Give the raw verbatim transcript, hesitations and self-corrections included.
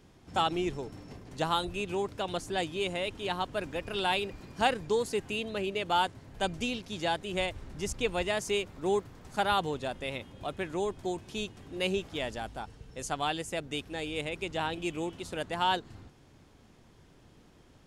तामीर हो। जहांगीर रोड का मसला ये है कि यहाँ पर गटर लाइन हर दो से तीन महीने बाद तब्दील की जाती है, जिसके वजह से रोड ख़राब हो जाते हैं और फिर रोड को ठीक नहीं किया जाता। इस हवाले से अब देखना ये है कि जहांगीर रोड की सूरत हाल